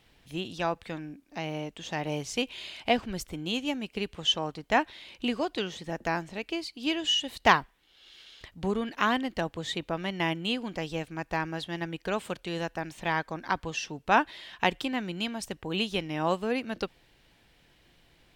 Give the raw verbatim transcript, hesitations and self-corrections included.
για όποιον ε, τους αρέσει, έχουμε στην ίδια μικρή ποσότητα λιγότερους υδατάνθρακες, γύρω στους επτά. Μπορούν άνετα, όπως είπαμε, να ανοίγουν τα γεύματά μας με ένα μικρό φορτίο υδατανθράκων από σούπα, αρκεί να μην είμαστε πολύ γενναιόδοροι με το